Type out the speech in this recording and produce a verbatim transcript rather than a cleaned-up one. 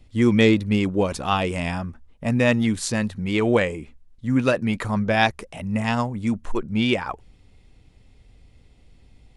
You made me what I am, and then you sent me away. You let me come back, and now you put me out.